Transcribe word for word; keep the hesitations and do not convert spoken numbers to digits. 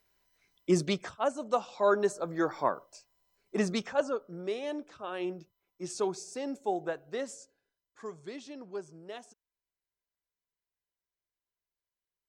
is because of the hardness of your heart. It is because of mankind is so sinful that this provision was necessary.